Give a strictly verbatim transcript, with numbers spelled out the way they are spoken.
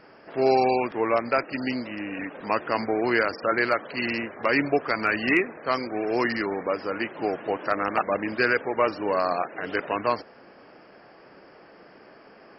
po tolandaki mingi makambo oyo asalelaki baimboka na ye tango oyo bazali kopotana na bamindele po bazwa indépendance.